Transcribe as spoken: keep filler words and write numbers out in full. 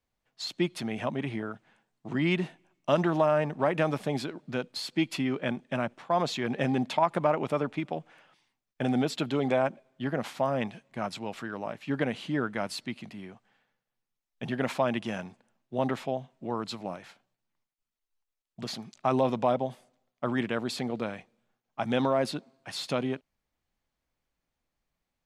Speak to me, help me to hear. Read, underline, write down the things that, that speak to you, and, and I promise you, and, and then talk about it with other people. And in the midst of doing that, you're going to find God's will for your life. You're going to hear God speaking to you. And you're going to find, again, wonderful words of life. Listen, I love the Bible. I read it every single day. I memorize it. I study it.